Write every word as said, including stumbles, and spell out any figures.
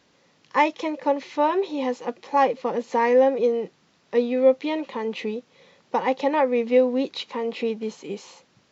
I can confirm he has applied for asylum in a European country but I cannot reveal which country this is